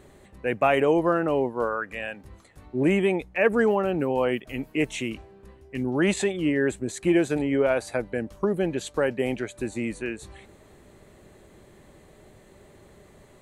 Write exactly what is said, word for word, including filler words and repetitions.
They bite over and over again, leaving everyone annoyed and itchy. In recent years, mosquitoes in the U S have been proven to spread dangerous diseases.